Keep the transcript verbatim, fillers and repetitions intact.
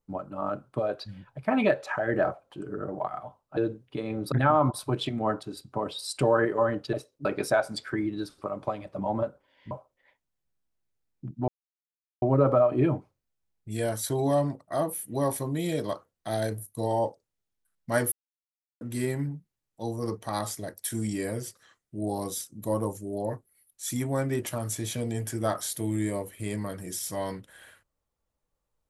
whatnot, but mm-hmm. I kind of got tired after a while. I did games. Now I'm switching more to more story oriented, like Assassin's Creed is what I'm playing at the moment. Well, what about you? Yeah, so um, I've well for me, like I've got my game over the past like two years was God of War. See, when they transitioned into that story of him and his son